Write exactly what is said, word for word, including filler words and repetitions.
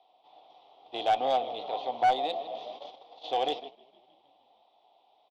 de la nueva administración Biden sobre este